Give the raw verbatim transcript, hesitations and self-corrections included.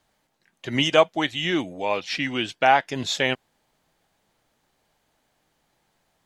To meet up with you while she was back in San